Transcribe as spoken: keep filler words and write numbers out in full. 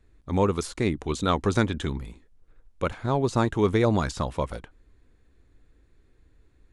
A mode of escape was now presented to me, but how was I to avail myself of it?